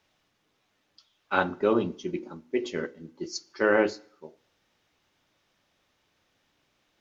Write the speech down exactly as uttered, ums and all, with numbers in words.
I'm going to become bitter and distrustful.